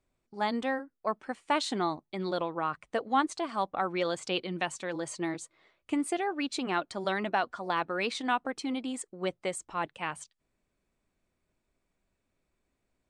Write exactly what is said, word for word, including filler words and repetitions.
lender, or professional in Little Rock that wants to help our real estate investor listeners, consider reaching out to learn about collaboration opportunities with this podcast.